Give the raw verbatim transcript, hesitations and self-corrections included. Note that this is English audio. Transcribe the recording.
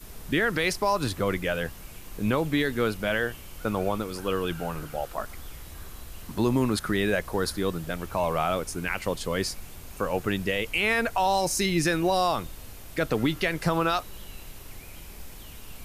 Beer and baseball just go together. And no beer goes better than the one that was literally born in the ballpark. Blue Moon was created at Coors Field in Denver, Colorado. It's the natural choice for opening day and all season long. Got the weekend coming up.